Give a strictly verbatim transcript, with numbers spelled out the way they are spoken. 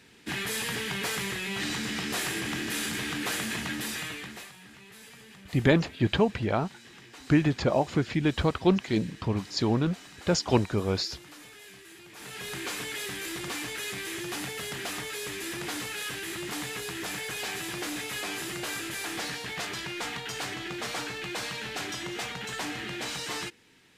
Die Band Utopia bildete auch für viele Todd Rundgren-Produktionen das Grundgerüst.